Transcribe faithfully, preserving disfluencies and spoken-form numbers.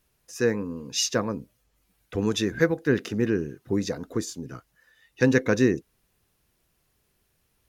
시장은 도무지 회복될 기미를 보이지 않고 있습니다. 현재까지